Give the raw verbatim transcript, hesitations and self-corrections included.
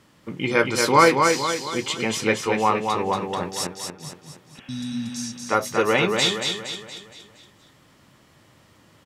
You have the swipes, which you can select from one to one twenty. That's the range.